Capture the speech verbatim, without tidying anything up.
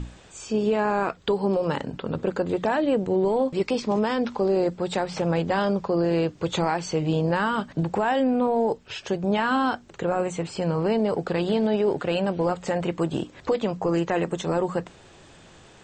того моменту. Наприклад, в Італії було в якийсь момент, коли почався Майдан, коли почалася війна, буквально щодня відкривалися всі новини Україною, Україна була в центрі подій. Потім, коли Італія почала рухати